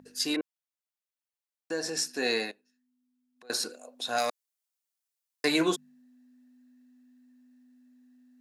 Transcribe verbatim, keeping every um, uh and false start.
sí, es este, pues, o sea, seguir buscando